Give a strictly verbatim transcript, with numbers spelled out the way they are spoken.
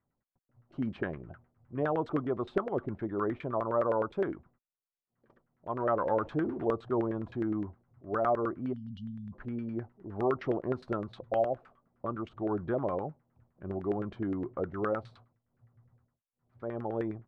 keychain. Now let's go give a similar configuration on router R two. On router R two, let's go into router E I G P virtual instance off underscore demo, and we'll go into address family